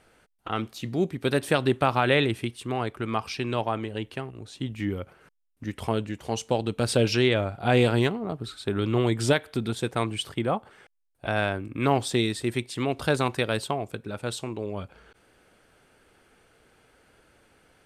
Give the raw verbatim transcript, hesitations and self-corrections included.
un petit bout. Puis peut-être faire des parallèles, effectivement, avec le marché nord-américain aussi du, euh, du, tra- du transport de passagers euh, aériens, là, parce que c'est le nom exact de cette industrie-là. Euh, non, c'est, c'est effectivement très intéressant, en fait, la façon dont... Euh,